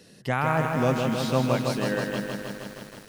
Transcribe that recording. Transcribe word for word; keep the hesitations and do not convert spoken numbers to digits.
God loves you so much, Sarah.